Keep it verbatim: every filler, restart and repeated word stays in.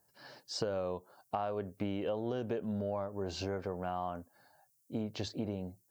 So I would be a little bit more reserved around eat, just eating